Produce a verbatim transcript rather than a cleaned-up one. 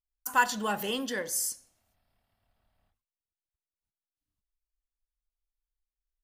parte do Avengers?